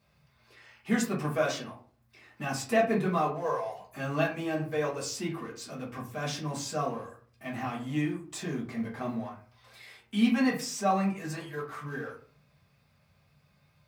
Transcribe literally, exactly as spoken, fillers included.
Here's the professional. Now step into my world and let me unveil the secrets of the professional seller and how you too can become one. Even if selling isn't your career,